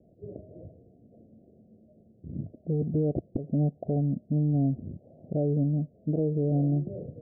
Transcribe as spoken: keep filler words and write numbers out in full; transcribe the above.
Сбер, познакомь меня с своими друзьями.